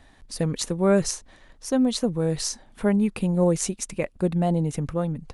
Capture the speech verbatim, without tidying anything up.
So much the worse, so much the worse, for a new king always seeks to get good men in his employment.